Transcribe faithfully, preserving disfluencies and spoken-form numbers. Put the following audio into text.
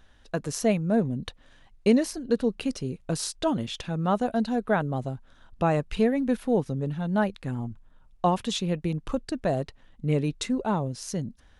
At the same moment, innocent little Kitty astonished her mother and her grandmother by appearing before them in her nightgown, after she had been put to bed nearly two hours since.